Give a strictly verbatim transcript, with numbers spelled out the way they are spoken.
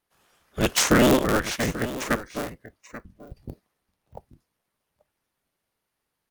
A trill or a shaken triplet.